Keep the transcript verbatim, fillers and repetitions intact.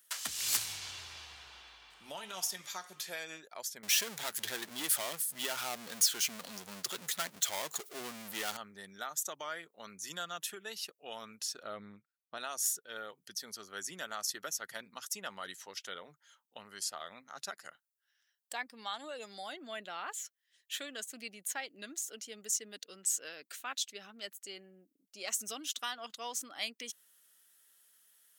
Moin aus dem Parkhotel, aus dem schönen Parkhotel in Jever. Wir haben inzwischen unseren dritten Kneipentalk und wir haben den Lars dabei und Sina natürlich. Und ähm, weil Lars, äh, beziehungsweise weil Sina Lars viel besser kennt, macht Sina mal die Vorstellung und würde sagen, Attacke. Danke Manuel und moin, moin Lars. Schön, dass du dir die Zeit nimmst und hier ein bisschen mit uns äh, quatscht. Wir haben jetzt den, die ersten Sonnenstrahlen auch draußen eigentlich.